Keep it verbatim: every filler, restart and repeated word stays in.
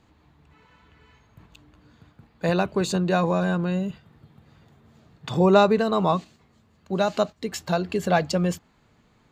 पहला क्वेश्चन दिया हुआ है हमें, धोलावीरा नामक पुरातात्विक स्थल किस राज्य में